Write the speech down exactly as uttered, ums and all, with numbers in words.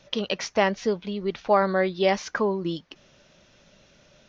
working extensively with former Yes colleague.